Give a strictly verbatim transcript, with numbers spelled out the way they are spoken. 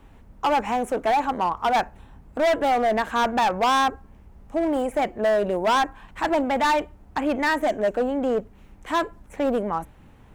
เอาแบบแพงสุดก็ได้ค่ะหมอเอาแบบรวดเร็วเลยนะคะแบบว่าพรุ่งนี้เสร็จเลยหรือว่าถ้าเป็นไปได้อาทิตย์หน้าเสร็จเลยก็ยิ่งดีถ้าคลินิกหมอ